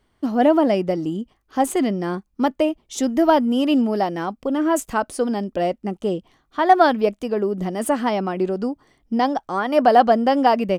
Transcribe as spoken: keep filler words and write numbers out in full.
ಹೊರವಲಯದಲ್ಲಿ ಹಸಿರನ್ನ ಮತ್ತೆ ಶುದ್ಧವಾದ್ ನೀರಿನ್ ಮೂಲನ ಪುನಃ ಸ್ಥಾಪ್ಸೋ ನನ್ ಪ್ರಯತ್ನಕ್ಕೆ ಹಲವಾರ್ ವ್ಯಕ್ತಿಗಳು ಧನಸಹಾಯ ಮಾಡಿರೋದು ನಂಗ್ ಆನೆಬಲ ಬಂದಂಗಾಗಿದೆ.